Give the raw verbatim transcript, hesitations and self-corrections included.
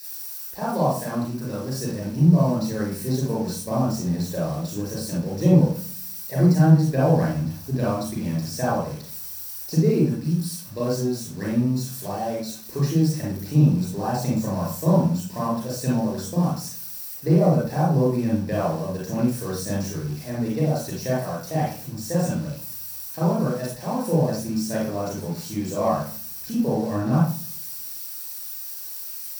Pavlov found he could elicit an involuntary physical response in his dogs with a simple jingle. Every time his bell rang, the dogs began to salivate. Today, the beeps, buzzes, rings, flags, pushes, and pings blasting from our phones prompt a similar response. They are the Pavlovian bell of the twenty-first century, and they get us to check our tech incessantly. However, as powerful as these psychological cues are, people are not